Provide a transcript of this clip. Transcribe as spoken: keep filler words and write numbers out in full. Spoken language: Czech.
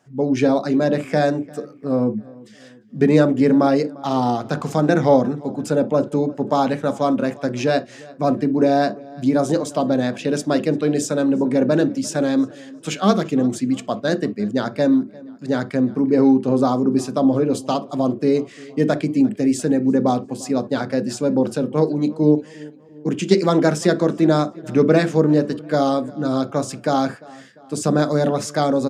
bohužel Aimé Dechent, uh, Biniam Girmay a Taco van der Horn, pokud se nepletu, po pádech na Flandrech, takže Vanty bude výrazně oslabené. Přijede s Mikem Toynisenem nebo Gerbenem Thiesenem, což ale taky nemusí být špatné typy. V nějakém, v nějakém průběhu toho závodu by se tam mohli dostat a Vanty je taky tým, který se nebude bát posílat nějaké ty své borce do toho úniku. Určitě Ivan Garcia Cortina v dobré formě teďka na klasikách, to samé Ojar Lascano,